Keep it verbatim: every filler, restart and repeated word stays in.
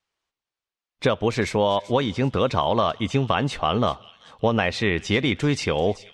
这不是说我已经得着了，已经完全了，我乃是竭力追求，